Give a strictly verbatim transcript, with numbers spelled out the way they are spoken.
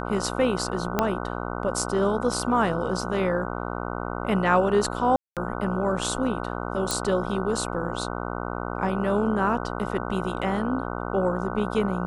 His face is white, but still the smile is there, and now it is calmer and more sweet, though still he whispers, I know not if it be the end or the beginning.